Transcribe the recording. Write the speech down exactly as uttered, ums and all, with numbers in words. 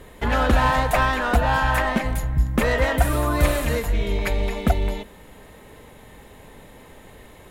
I no like, I no like, where them do is the king.